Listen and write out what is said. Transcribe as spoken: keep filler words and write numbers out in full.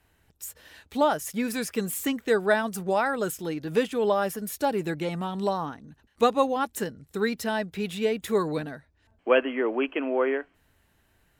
Plus, users can sync their rounds wirelessly to visualize and study their game online. Bubba Watson, three-time P G A Tour winner. Whether you're a weekend warrior